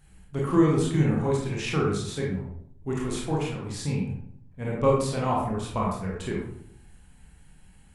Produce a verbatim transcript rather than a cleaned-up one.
The crew of the schooner hoisted a shirt as a signal, which was fortunately seen, and a boat sent off in response thereto.